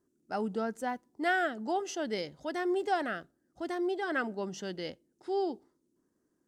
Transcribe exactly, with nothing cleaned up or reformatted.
و او داد زد نه گم شده. خودم میدانم. خودم میدانم گم شده. کو؟